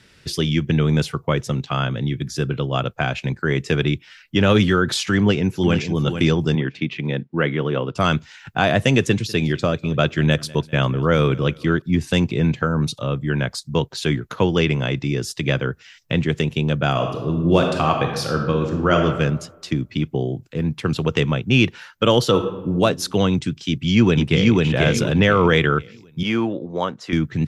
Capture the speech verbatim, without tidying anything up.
Obviously, you've been doing this for quite some time and you've exhibited a lot of passion and creativity. You know, you're extremely influential, influential in the field and you're teaching it regularly all the time. I, I think it's interesting. You're talking about your next book down the road. Like you're, you think in terms of your next book. So you're collating ideas together and you're thinking about what topics are both relevant to people in terms of what they might need, but also what's going to keep you engaged, you engaged as a narrator. You want to con-